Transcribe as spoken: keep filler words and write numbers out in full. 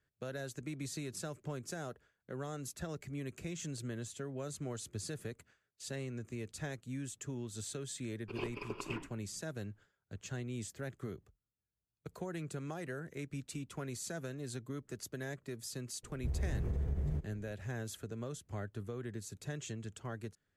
But as the B B C itself points out, Iran's telecommunications minister was more specific, saying that the attack used tools associated with A P T twenty-seven, a Chinese threat group. According to MITRE, A P T twenty-seven is a group that's been active since twenty ten and that has, for the most part, devoted its attention to targets